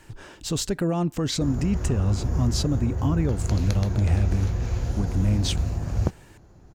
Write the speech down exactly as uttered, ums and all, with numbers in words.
So stick around for some details on some of the audio fun that I'll be having with Mainstream.